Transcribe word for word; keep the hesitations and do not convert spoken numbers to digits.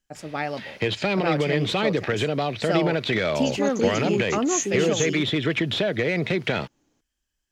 That's available. His family went inside the prison about thirty so, minutes ago. For an update, here is A B C's Richard Sergey in Cape Town.